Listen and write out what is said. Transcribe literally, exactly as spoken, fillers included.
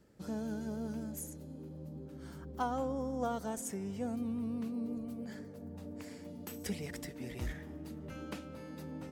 Kız Allah'a sıyın, тілекті берер.